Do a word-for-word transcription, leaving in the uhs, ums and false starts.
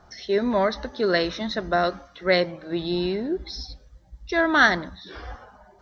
Hear more speculations about Trebius Germanus.